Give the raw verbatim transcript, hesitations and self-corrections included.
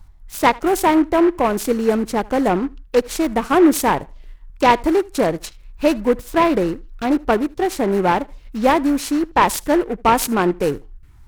Sacrosanctum कॉन्सिलियमच्या कलम एकशे दहा नुसार कॅथलिक चर्च हे गुड फ्रायडे आणि पवित्र शनिवार या दिवशी पॅस्कल उपास मानते.